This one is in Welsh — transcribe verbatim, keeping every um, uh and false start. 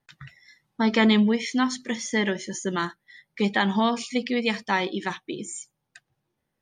Mae gennym wythnos brysur wythnos yma, gyda'n holl ddigwyddiadau i fabis.